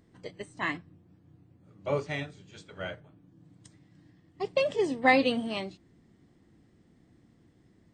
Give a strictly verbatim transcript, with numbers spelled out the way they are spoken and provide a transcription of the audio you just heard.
at this time. Both hands or just the right one? I think his writing hand